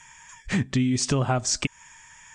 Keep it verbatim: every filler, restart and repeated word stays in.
Do you still have skin?